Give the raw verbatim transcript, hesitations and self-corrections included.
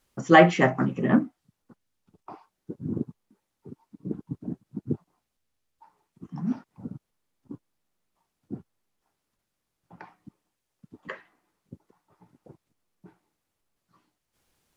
Slide share பண்ணிக்கிறேன்.